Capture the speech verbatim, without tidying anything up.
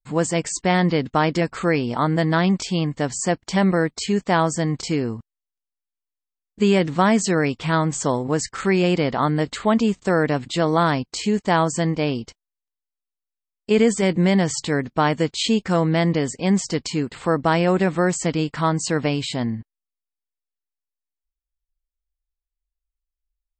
was expanded by decree on the nineteenth of September two thousand two. The Advisory Council was created on the twenty-third of July two thousand eight. It is administered by the Chico Mendes Institute for Biodiversity Conservation.